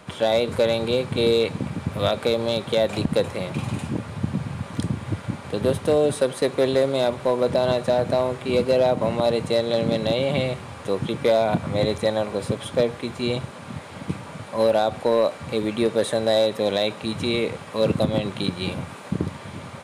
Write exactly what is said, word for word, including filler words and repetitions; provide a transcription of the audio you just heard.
Try करेंगे कि वाकई में क्या दिक्कत है। तो दोस्तों सबसे पहले मैं आपको बताना चाहता हूं कि अगर आप हमारे चैनल में नए हैं तो कृपया मेरे चैनल को सब्सक्राइब कीजिए और आपको ये वीडियो पसंद आए तो लाइक कीजिए और कमेंट कीजिए।